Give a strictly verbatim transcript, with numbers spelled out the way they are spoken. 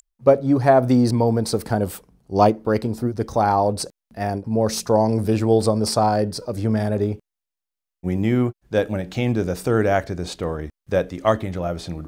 But you have these moments of kind of light breaking through the clouds and more strong visuals on the sides of humanity. We knew that when it came to the third act of the story, that the Archangel Avacyn would